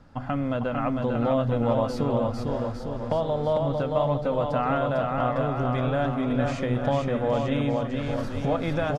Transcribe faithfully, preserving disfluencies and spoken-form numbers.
محمدا عبد الله ورسوله. قال الله تبارك وتعالى: أعوذ بالله من الشيطان الرجيم وإذا